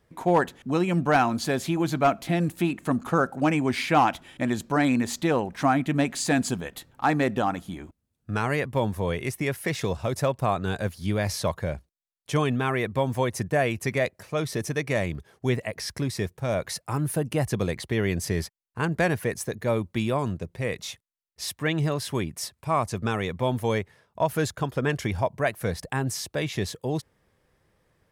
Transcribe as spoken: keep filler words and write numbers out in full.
Court, William Brown says he was about ten feet from Kirk when he was shot, and his brain is still trying to make sense of it. I'm Ed Donahue. Marriott Bonvoy is the official hotel partner of U S Soccer. Join Marriott Bonvoy today to get closer to the game with exclusive perks, unforgettable experiences, and benefits that go beyond the pitch. Spring Hill Suites, part of Marriott Bonvoy, offers complimentary hot breakfast and spacious all